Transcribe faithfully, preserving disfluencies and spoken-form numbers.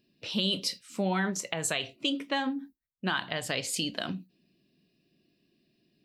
paint forms as I think them, not as I see them.